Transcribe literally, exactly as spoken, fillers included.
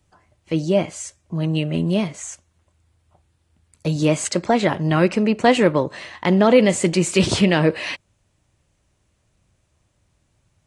For yes when you mean yes. A yes to pleasure. No can be pleasurable, and not in a sadistic, you know,